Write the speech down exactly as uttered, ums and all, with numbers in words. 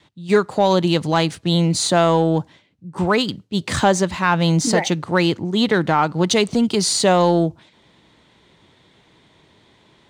your quality of life being so great because of having such right. a great leader dog, which I think is so